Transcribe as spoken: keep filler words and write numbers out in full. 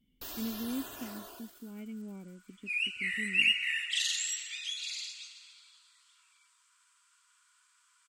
In a voice fast as sliding water, the gypsy continued.